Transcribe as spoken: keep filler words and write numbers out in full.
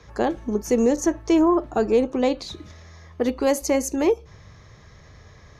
कर मुझसे मिल सकते हो। अगेन पोलाइट रिक्वेस्ट है इसमें।